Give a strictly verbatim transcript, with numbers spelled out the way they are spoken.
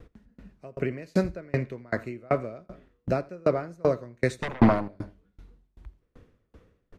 El primer assentament humà que hi va haver data d'abans de la conquesta romana.